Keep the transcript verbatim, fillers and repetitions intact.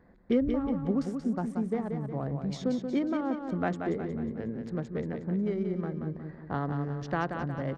immer wussten, was sie werden wollen, die schon immer zum Beispiel in, in, zum Beispiel in der Familie jemanden ähm, Staatsanwältin